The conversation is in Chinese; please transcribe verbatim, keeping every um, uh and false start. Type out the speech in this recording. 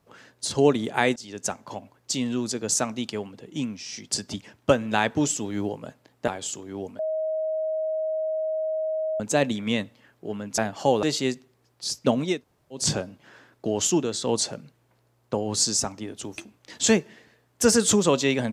脱离埃及的掌控，进入这个上帝给我们的应许之地，本来不属于我们，但还属于我们。我们在里面，我们在后来这些农业收成、果树的收成，都是上帝的祝福。所以，这是出手节一个很